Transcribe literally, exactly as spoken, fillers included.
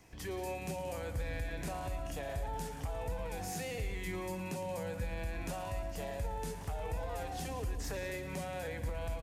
Do more than I can. I wanna see you more than I can. I want you to take my breath.